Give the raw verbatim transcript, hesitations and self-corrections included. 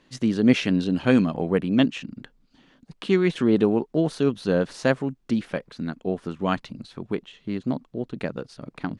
these emissions in Homer already mentioned, the curious reader will also observe several defects in that author's writings for which he is not altogether so accountable.